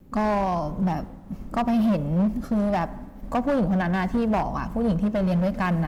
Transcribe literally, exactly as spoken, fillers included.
ก็แบบก็ไปเห็นคือแบบก็ผู้หญิงคนนั้นนะที่บอกอ่ะผู้หญิงที่ไปเรียนด้วยกัน